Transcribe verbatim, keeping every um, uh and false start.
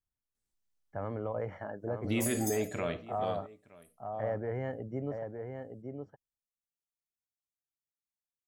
تمام، اللي هو ايه بيقول لك ان هو ديفل ماي كراي، اه اه. هي هي دي النسخه، دي النسخه